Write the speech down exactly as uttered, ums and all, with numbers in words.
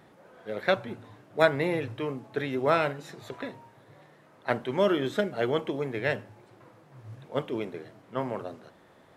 We are happy. One nil, two, three, one. It's, it's okay. And tomorrow you say, I want to win the game. I want to win the game. No more than that.